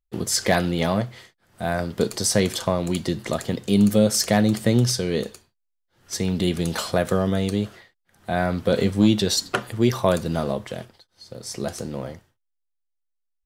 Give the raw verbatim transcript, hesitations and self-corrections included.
it would scan the eye. Um, but to save time, we did like an inverse scanning thing, so it seemed even cleverer maybe. Um, but if we just if we hide the null object, so it's less annoying.